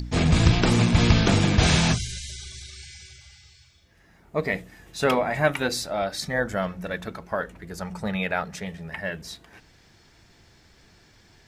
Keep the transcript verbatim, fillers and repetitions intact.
Okay, so I have this uh, snare drum that I took apart because I'm cleaning it out and changing the heads.